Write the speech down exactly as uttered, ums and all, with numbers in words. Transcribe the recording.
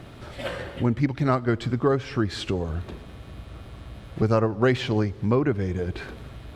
when people cannot go to the grocery store without a racially motivated